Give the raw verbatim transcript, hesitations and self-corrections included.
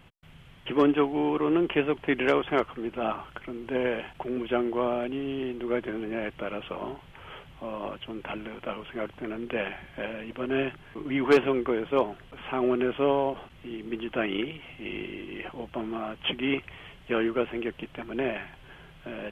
기본적으로는 계속되리라고 생각합니다. 그런데 국무장관이 누가 되느냐에 따라서 어, 좀 다르다고 생각되는데 에, 이번에 의회 선거에서 상원에서 이 민주당이 이 오바마 측이 여유가 생겼기 때문에 에,